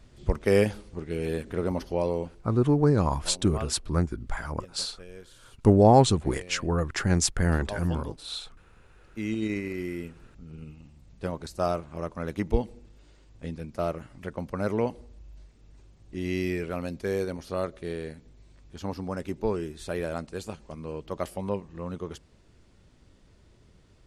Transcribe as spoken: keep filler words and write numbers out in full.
¿Por qué? Porque creo que hemos jugado. A little way off stood a splendid palace, the walls of which were of transparent emeralds. Y tengo que estar ahora con el equipo e intentar recomponerlo y realmente demostrar que, que somos un buen equipo y salir adelante de estas. Cuando tocas fondo, lo único que